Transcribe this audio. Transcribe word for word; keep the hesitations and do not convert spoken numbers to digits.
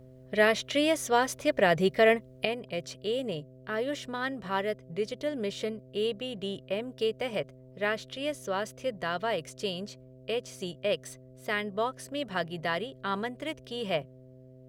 राष्ट्रीय स्वास्थ्य प्राधिकरण एन एच ए ने Ayushman Bharat digital mission A B D M के तहत राष्ट्रीय स्वास्थ्य दावा exchange H C x sandbox में भागीदारी आमंत्रित की है।